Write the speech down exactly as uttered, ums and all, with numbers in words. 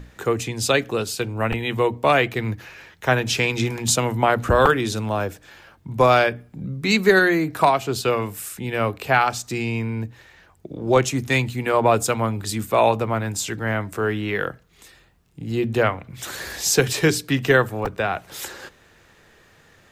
coaching cyclists and running Evoke Bike and kind of changing some of my priorities in life. But be very cautious of, you know, casting what you think you know about someone because you followed them on Instagram for a year. You don't. So just be careful with that.